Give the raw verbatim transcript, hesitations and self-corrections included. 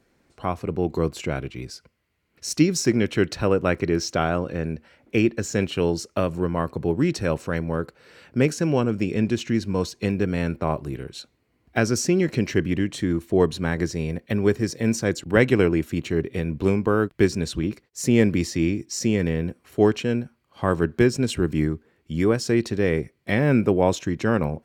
Profitable growth strategies. Steve's signature Tell It Like It Is style and eight essentials of remarkable retail framework makes him one of the industry's most in-demand thought leaders. As a senior contributor to Forbes magazine and with his insights regularly featured in Bloomberg, Businessweek, C N B C, C N N, Fortune, Harvard Business Review, U S A Today, and The Wall Street Journal,